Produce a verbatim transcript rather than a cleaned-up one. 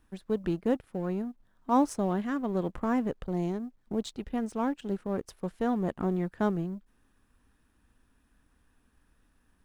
would be good for you. Also, I have a little private plan, which depends largely for its fulfillment on your coming.